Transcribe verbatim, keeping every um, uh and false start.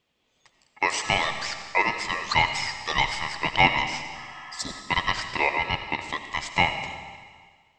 Les fonts a les sensats de les escatades són per descriure en perfecte estat.